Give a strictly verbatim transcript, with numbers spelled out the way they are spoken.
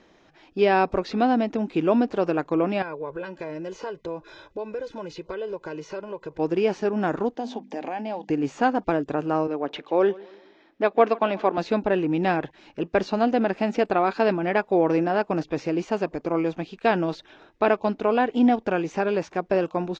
Y a aproximadamente un kilómetro de la colonia Agua Blanca en El Salto, bomberos municipales localizaron lo que podría ser una ruta subterránea utilizada para el traslado de huachicol. De acuerdo con la información preliminar, el personal de emergencia trabaja de manera coordinada con especialistas de petróleos mexicanos para controlar y neutralizar el escape del combustible